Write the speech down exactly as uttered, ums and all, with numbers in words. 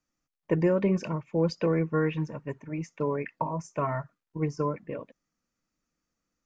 The buildings are four-story versions of the three-story All-Star Resort building.